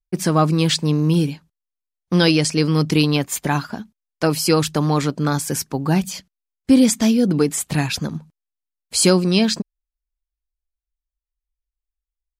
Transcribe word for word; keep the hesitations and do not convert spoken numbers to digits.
во внешнем мире. Но если внутри нет страха, то все, что может нас испугать, перестает быть страшным. Все внешнее